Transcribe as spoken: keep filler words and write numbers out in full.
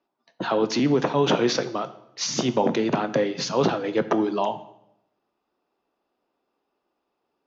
猴子會偷取食物，肆無忌憚地搜查你嘅背囊